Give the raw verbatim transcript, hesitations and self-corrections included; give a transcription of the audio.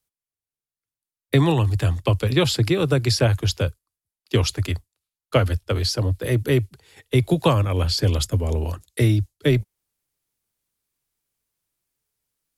Ei mulla ole mitään paperia. Jossakin on jotakin sähköistä jostakin kaivettavissa, mutta ei, ei, ei kukaan ala sellaista valvoa. Ei, ei.